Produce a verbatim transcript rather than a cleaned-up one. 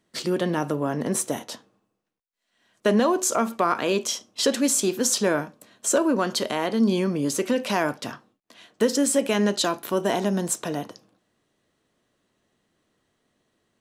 include another one instead. The notes of bar eight should receive a slur, so we want to add a new musical character. This is again a job for the Elements palette.